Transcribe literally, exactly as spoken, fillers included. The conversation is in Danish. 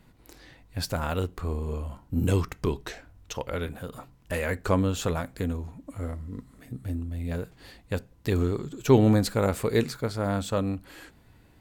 Jeg startede på Notebook, tror jeg den hedder. Jeg er ikke kommet så langt endnu, men, men jeg, jeg, det er jo to unge mennesker, der forelsker sig sådan